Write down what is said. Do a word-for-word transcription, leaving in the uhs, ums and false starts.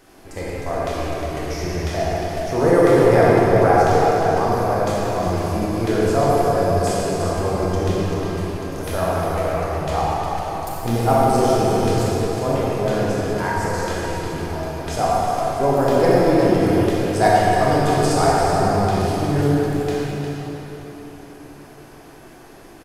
Take part in the treatment tag. So right over here we have a raspberry on the heater itself, and this is our going to the Fahrenheit on top. In the up position of this point, there is an access to the itself. So what we're going to do is actually come into the side.